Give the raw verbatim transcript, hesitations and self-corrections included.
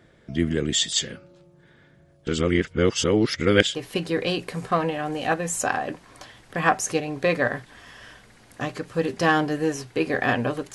Divlje lisice. Relief byl souštrve. A figure eight component on the other side, perhaps getting bigger. I could put it down to this bigger end of the